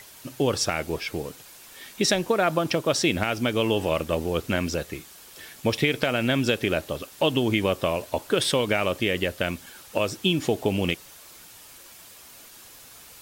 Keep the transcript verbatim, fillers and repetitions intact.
Országos volt. Hiszen korábban csak a színház meg a lovarda volt nemzeti. Most hirtelen nemzeti lett az adóhivatal, a közszolgálati egyetem, az infokommunikáció.